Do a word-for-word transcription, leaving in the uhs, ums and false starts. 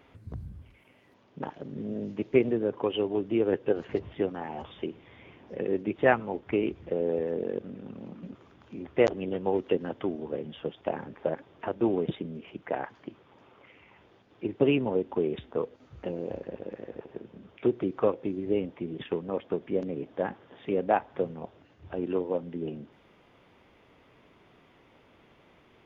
Ma, mh, dipende da cosa vuol dire perfezionarsi. Eh, diciamo che eh, il termine molte nature in sostanza ha due significati. Il primo è questo: eh, tutti i corpi viventi sul nostro pianeta si adattano ai loro ambienti.